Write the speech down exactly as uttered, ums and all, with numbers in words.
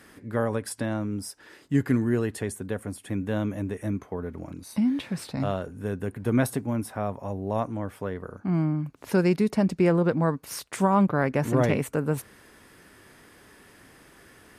garlic stems, you can really taste the difference between them and the imported ones. Interesting. Uh, the, the domestic ones have a lot more flavor. Mm. So they do tend to be a little bit more stronger, I guess, in right. taste. The, the